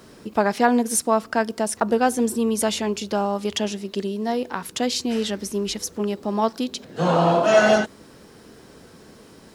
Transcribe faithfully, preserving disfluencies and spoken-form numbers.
i parafialnych zespołach Caritas, aby razem z nimi zasiąść do wieczerzy wigilijnej, a wcześniej, żeby z nimi się wspólnie pomodlić.